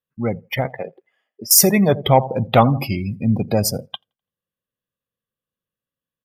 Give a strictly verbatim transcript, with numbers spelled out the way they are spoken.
red jacket, is sitting atop a donkey in the desert.